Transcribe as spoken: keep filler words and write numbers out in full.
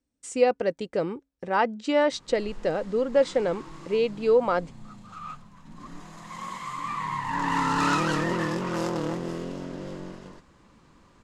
स्य प्रतीकं राज्यशञ्चलित दूरदर्शनं रेडियो माध्य